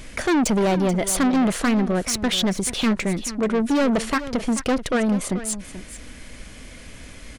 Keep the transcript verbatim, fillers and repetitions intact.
clung to the idea that some indefinable expression of his countenance would reveal the fact of his guilt or innocence.